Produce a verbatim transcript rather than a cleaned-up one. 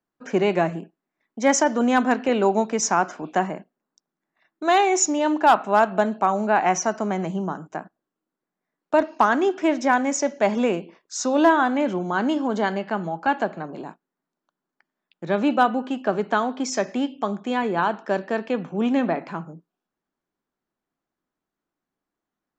फिरेगा ही, जैसा दुनिया भर के लोगों के साथ होता है। मैं इस नियम का अपवाद बन पाऊंगा ऐसा तो मैं नहीं मानता, पर पानी फिर जाने से पहले सोलह आने रूमानी हो जाने का मौका तक न मिला। रवि बाबू की कविताओं की सटीक पंक्तियां याद कर कर के भूलने बैठा हूं।